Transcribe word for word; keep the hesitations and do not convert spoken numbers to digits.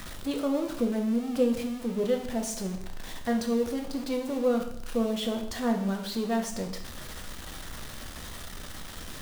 The old woman then gave him the wooden pestle, and told him to do the work for a short time while she rested.